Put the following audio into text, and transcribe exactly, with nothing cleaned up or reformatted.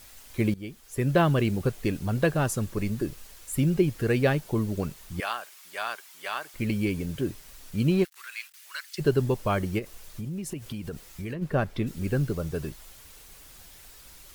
கிளியே செந்தாமரை முகத்தில் மந்தகாசம் புரிந்து சிந்தை திரையாய்க் கொள்வோன் யார் யார் யார் கிளியே என்று இனிய குரலில் உணர்ச்சி ததும்பப் பாடிய இன்னிசைக் கீதம் இளங்காற்றில் மிதந்து வந்தது.